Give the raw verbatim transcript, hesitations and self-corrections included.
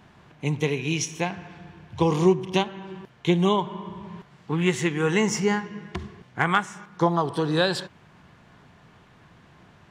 entreguista, corrupta, que no hubiese violencia, además con autoridades